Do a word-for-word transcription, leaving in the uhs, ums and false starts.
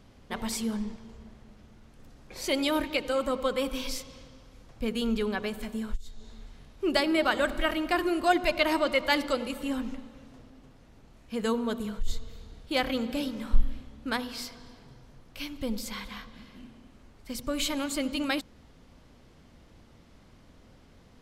na pasión. Señor que todo podedes, pedinlle unha vez a Dios, daime valor para arrincar dun golpe cravo de tal condición. E doumo Dios, e arrinqueino, mais quen pensara? Despois xa non sentín máis